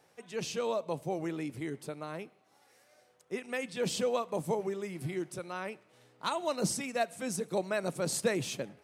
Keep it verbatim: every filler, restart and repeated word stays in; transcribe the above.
Just show up before we leave here tonight. It may just show up before we leave here tonight. I want to see that physical manifestation.